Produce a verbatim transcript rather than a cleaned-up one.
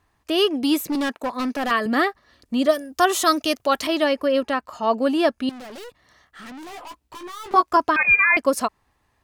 प्रत्येक बिस मिनटको अन्तरालमा निरन्तर सङ्केत पठाइरहेको एउटा खगोलीय पिण्डले हामीलाई अक्क न बक्क पारिरहेको छ।